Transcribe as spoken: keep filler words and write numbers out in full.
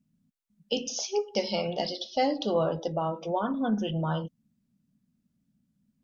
It seemed to him that it fell to earth about one hundred miles.